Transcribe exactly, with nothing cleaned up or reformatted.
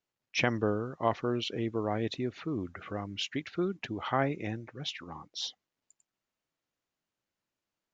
Chembur offers a variety of food, from street food to high-end restaurants.